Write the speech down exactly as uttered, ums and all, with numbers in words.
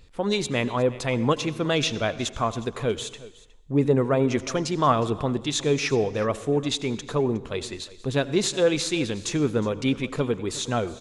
From these men I obtained much information about this part of the coast. Within a range of twenty miles upon the Disco shore there are four distinct coaling places, but at this early season two of them are deeply covered with snow.